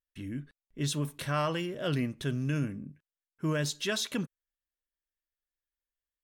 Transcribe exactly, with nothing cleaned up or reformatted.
interview is with Carly Alinta Noon, who has just completed